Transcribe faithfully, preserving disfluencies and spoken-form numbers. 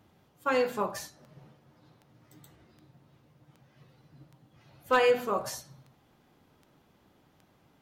Firefox. Firefox.